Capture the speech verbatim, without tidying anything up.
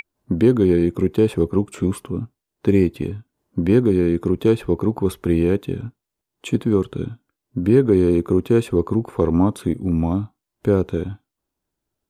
бегая и крутясь вокруг чувства. Третье. Бегая и крутясь вокруг восприятия. Четвертое. Бегая и крутясь вокруг формаций ума. Пятое.